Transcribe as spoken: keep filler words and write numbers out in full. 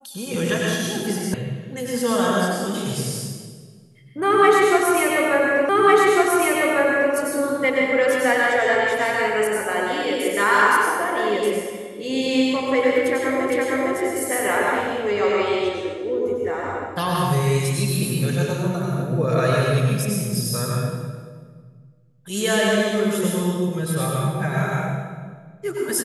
Que eu já tinha visto nesses horários das notícias. Não, mas tipo assim, eu tô perguntando, não, mas tipo assim, eu tô perguntando se tu não teve curiosidade de olhar no Instagram das padarias, das padarias, e conferir o que tinha acontecido, será que veio alguém de tudo e tal? Talvez, enfim, eu já tava na rua, aí eu fiquei sem isso, sabe? E aí o meu estômago começou a roncar, e eu comecei